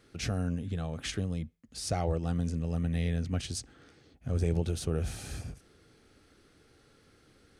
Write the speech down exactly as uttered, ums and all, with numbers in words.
turn, you know, extremely sour lemons into lemonade. As much as I was able to sort of